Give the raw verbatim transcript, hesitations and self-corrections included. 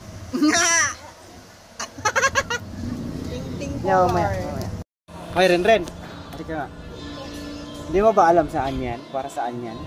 No, maya, maya. Okay, Ren, Ren. Halika nga. Hindi mo ba alam saan yan? Para saan yan?